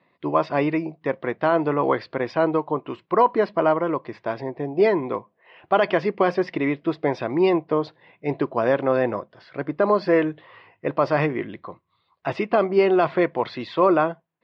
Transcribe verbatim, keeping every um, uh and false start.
tú vas a ir interpretándolo o expresando con tus propias palabras lo que estás entendiendo, para que así puedas escribir tus pensamientos en tu cuaderno de notas. Repitamos el, el pasaje bíblico. Así también la fe por sí sola